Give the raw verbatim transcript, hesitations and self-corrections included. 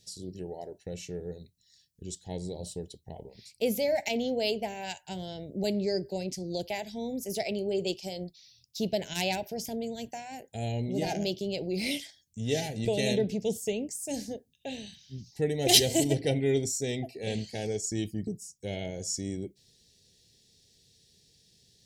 with your water pressure, and it just causes all sorts of problems. Is there any way that um, when you're going to look at homes, is there any way they can keep an eye out for something like that um, without yeah. making it weird? Yeah, you going can. Under people's sinks? Pretty much, you have to look under the sink and kind of see if you could uh, see